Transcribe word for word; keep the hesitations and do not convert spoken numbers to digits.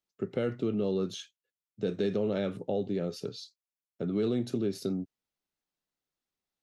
prepared to acknowledge that they don't have all the answers, and willing to listen